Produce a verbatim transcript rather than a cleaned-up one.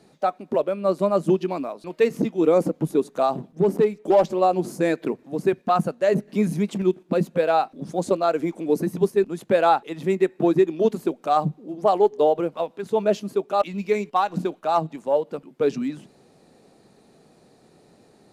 está com problema na Zona Azul de Manaus. Não tem segurança para os seus carros. Você encosta lá no centro, você passa dez, quinze, vinte minutos para esperar o funcionário vir com você. Se você não esperar, eles vêm depois, ele multa seu carro, o valor dobra, a pessoa mexe no seu carro e ninguém paga o seu carro de volta, o prejuízo.